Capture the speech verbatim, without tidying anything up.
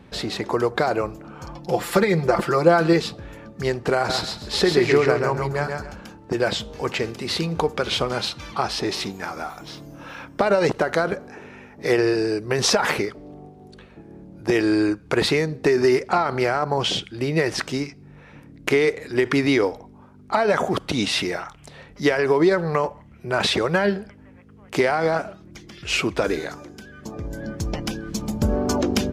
y se colocaron ofrendas florales mientras se leyó la nómina de las ochenta y cinco personas asesinadas. Para destacar el mensaje del presidente de AMIA, Amos Linetsky, que le pidió a la justicia y al gobierno nacional que haga su tarea.